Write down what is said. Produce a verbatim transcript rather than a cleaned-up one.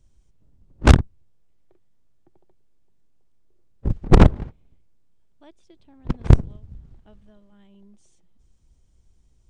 Let's determine the slope of the lines